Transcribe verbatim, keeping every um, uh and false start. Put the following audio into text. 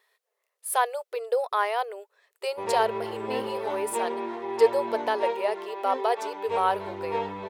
ਸਾਨੂੰ ਪਿੰਡੋਂ ਆਇਆਂ ਨੂੰ ਤਿੰਨ ਚਾਰ ਮਹੀਨੇ ਹੀ ਹੋਏ ਸਨ ਜਦੋਂ ਪਤਾ ਲੱਗਿਆ ਕਿ ਬਾਬਾ ਜੀ ਬਿਮਾਰ ਹੋ ਗਏ।